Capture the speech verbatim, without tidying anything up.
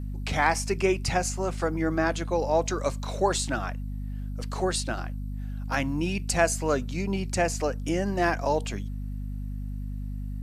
castigate Tesla from your magical altar? Of course not. Of course not. I need Tesla. You need Tesla in that altar.